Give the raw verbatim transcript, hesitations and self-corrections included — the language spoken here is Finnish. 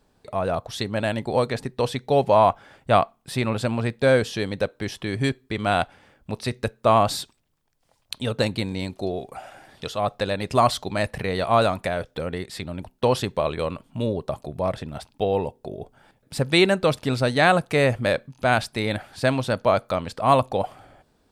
ajaa, kun siinä menee niin kuin oikeasti tosi kovaa, ja siinä oli semmoisia töyssyjä, mitä pystyy hyppimään, mutta sitten taas jotenkin, niin kuin, jos ajattelee niitä laskumetriä ja ajankäyttöä, niin siinä on niin kuin tosi paljon muuta kuin varsinaista polkua. Sen viidentoista kilsan jälkeen me päästiin semmoiseen paikkaan, mistä alkoi